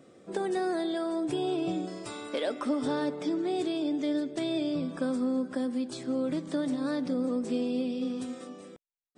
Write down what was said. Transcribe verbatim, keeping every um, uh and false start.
तो ना लोगे, रखो हाथ मेरे दिल पे, कहो कभी छोड़ तो ना दोगे।